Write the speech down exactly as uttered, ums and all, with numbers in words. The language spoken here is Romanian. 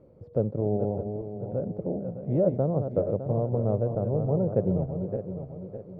pentru, pentru viața noastră, că până la urmă naveta nu mănâncă din ea.